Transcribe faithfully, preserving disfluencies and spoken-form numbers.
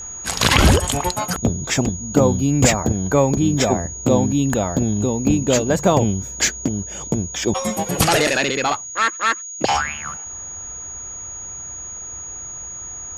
Go Gengar, go Gengar, go Gengar, go Gengar, let's go.